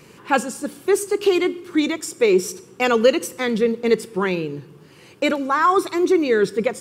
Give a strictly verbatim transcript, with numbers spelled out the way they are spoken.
has a sophisticated predicts-based analytics engine in its brain. It allows engineers to get